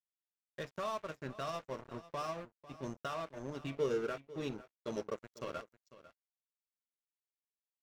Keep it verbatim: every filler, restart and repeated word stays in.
Estaba presentada por RuPaul y contaba con un equipo de drag queen como profesora.